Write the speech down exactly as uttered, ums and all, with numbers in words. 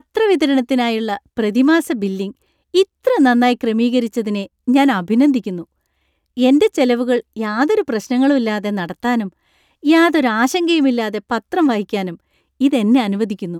പത്രവിതരണത്തിനായുള്ള പ്രതിമാസ ബില്ലിംഗ് ഇത്ര നന്നായി ക്രമീകരിച്ചതിനെ ഞാൻ അഭിനന്ദിക്കുന്നു. എൻറെ ചെലവുകൾ യാതൊരു പ്രശ്നങ്ങളുമില്ലാതെ നടത്താനും യാതൊരു ആശങ്കയുമില്ലാതെ പത്രം വായിക്കാനും ഇത് എന്നെ അനുവദിക്കുന്നു.